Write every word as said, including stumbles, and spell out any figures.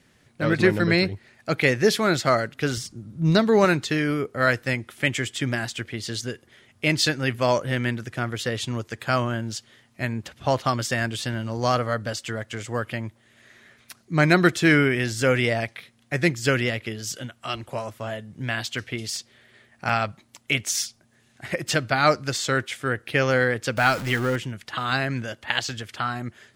Number two for number me? Three. Okay, this one is hard because number one and two are, I think, Fincher's two masterpieces that instantly vault him into the conversation with the Coens and Paul Thomas Anderson and a lot of our best directors working. My number two is Zodiac. I think Zodiac is an unqualified masterpiece. Uh, it's it's about the search for a killer. It's about the erosion of time, the passage of time